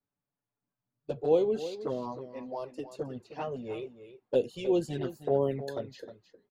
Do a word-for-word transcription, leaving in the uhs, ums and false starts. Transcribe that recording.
The boy was strong and wanted to retaliate, but he was in a foreign country.